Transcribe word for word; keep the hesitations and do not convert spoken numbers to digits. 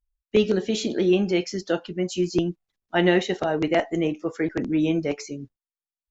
Beagle efficiently indexes documents using iNotify without the need for frequent re-indexing.